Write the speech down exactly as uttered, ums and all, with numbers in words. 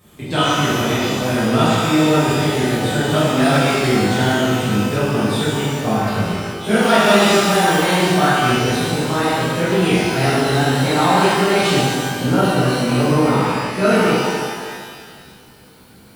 Doctor, your financial planner must be able to understand your concerns, help you navigate through your retirement, which will be built on certainty and quality. Certified financial planner Randy Barkley has assisted clients for thirty years. I help them understand all the information, and most of us can be overwhelmed. Go to me.